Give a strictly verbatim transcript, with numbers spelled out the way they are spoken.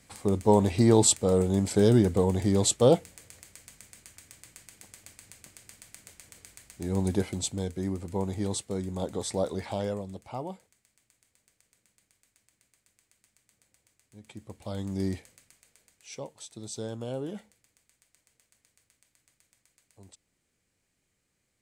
for a bone heel spur, an inferior bone heel spur. The only difference may be with a bone heel spur you might go slightly higher on the power. You keep applying the shocks to the same area.